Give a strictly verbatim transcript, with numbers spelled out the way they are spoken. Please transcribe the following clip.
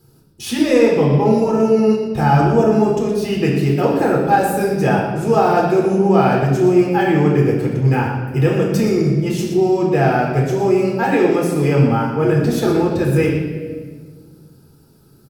shi ne babban wurin taruwar motoci da ke ɗaukar fasinja zuwa garuruwa da jihohin arewa daga Kaduna. Idan mutum ya shigo daga jihohin arewa maso yamma, wannan tashar motar zai